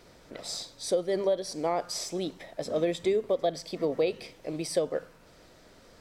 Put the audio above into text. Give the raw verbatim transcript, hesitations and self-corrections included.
So then let us not sleep as others do, but let us keep awake and be sober.